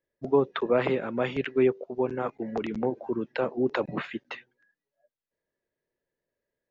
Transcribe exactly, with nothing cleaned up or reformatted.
bwo tubahe amahirwe yo kubona umurimo kuruta utabufite